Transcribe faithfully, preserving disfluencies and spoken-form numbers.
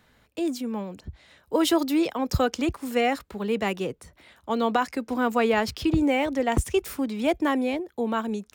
et du monde. Aujourd'hui, on troque les couverts pour les baguettes. On embarque pour un voyage culinaire de la street food vietnamienne aux marmites